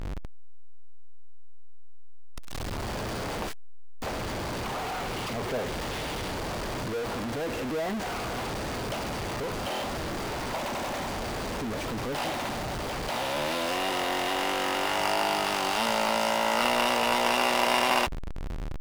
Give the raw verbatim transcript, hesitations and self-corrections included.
Okay. Welcome back again. Oh. Too much compression.